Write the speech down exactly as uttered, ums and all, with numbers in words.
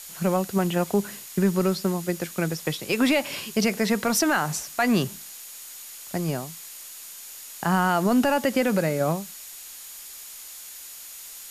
varoval tu manželku, že by v budoucnu mohl být trošku nebezpečný. Jakože je řekl, takže prosím vás, paní, paní jo. A on teda teď je dobrý, jo.